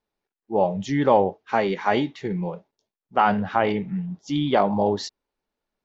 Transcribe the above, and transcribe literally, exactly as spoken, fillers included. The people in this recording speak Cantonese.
皇珠路係喺屯門，但係唔知有冇